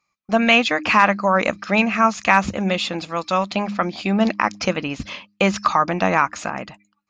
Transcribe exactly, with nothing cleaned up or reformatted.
The major category of greenhouse gas emissions resulting from human activities is carbon dioxide.